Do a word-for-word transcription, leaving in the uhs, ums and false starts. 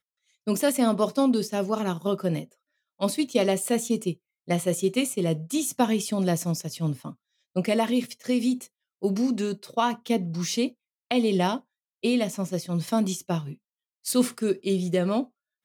Donc ça, c'est important de savoir la reconnaître. Ensuite, il y a la satiété. La satiété, c'est la disparition de la sensation de faim. Donc elle arrive très vite. Au bout de trois, quatre bouchées, elle est là et la sensation de faim disparue. Sauf que, évidemment,